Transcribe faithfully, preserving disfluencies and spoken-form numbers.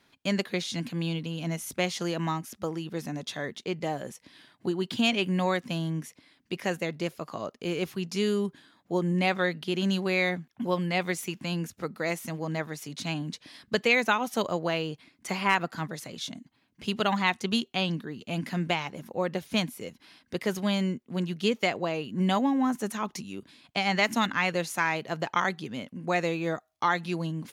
in the Christian community, and especially amongst believers in the church. It does. We we can't ignore things because they're difficult. If we do, we'll never get anywhere. We'll never see things progress, and we'll never see change. But there's also a way to have a conversation. People don't have to be angry and combative or defensive, because when, when you get that way, no one wants to talk to you. And that's on either side of the argument, whether you're arguing